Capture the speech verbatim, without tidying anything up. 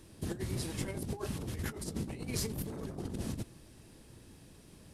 Very easy to transport, it cooks amazing food.